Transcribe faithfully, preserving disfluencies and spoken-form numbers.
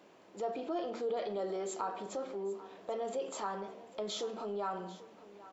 The people included in the list are Peter Fu, Benedict Tan, and Soon Peng Yam.